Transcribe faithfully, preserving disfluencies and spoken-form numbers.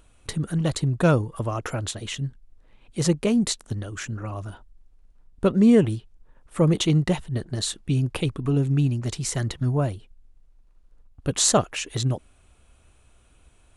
him and let him go of our translation is against the notion rather, but merely from its indefiniteness being capable of meaning that he sent him away. But such is not